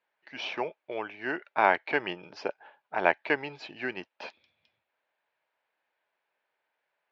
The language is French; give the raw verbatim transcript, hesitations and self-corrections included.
Les exécutions ont lieu à Cummins, à la Cummins Unit.